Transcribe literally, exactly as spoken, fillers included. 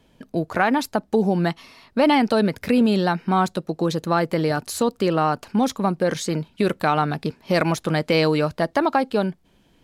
Ukrainasta puhumme. Venäjän toimet Krimillä, maastopukuiset vaitelijat, sotilaat, Moskovan pörssin Jyrkkä Alamäki, hermostuneet E U-johtajat. Tämä kaikki on